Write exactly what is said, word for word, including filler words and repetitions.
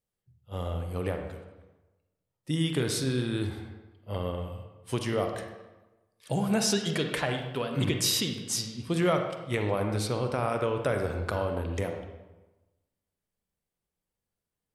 呃，有两个，第一个是呃 Fuji Rock， 哦，那是一个开端，嗯、一个契机。Fuji Rock 演完的时候，大家都带着很高的能量，